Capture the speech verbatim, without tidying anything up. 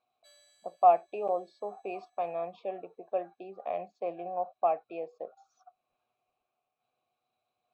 The party also faced financial difficulties and selling of party assets.